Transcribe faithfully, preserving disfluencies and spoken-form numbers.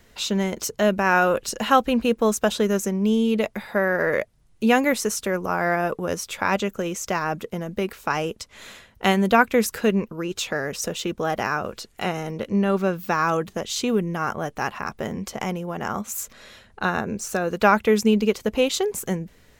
passionate about helping people, especially those in need. Her younger sister, Lara, was tragically stabbed in a big fight, and the doctors couldn't reach her, so she bled out. And Nova vowed that she would not let that happen to anyone else. Um, so the doctors need to get to the patients, and